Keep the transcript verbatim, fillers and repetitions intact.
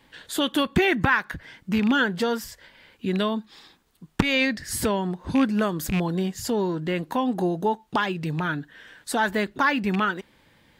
So to pay back, the man just, you know, paid some hoodlums money. So then Congo go buy the man. So as they buy the man,